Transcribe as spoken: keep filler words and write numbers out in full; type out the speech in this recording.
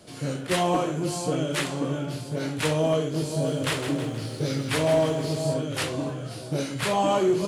Pevay Hüseyin, Pevay Hüseyin, Pevay Hüseyin, Pevay Hüseyin.